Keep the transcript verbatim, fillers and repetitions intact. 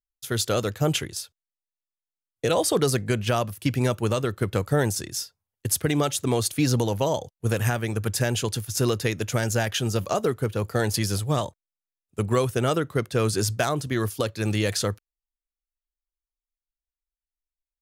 transfers to other countries. It also does a good job of keeping up with other cryptocurrencies. It's pretty much the most feasible of all, with it having the potential to facilitate the transactions of other cryptocurrencies as well. The growth in other cryptos is bound to be reflected in the X R P.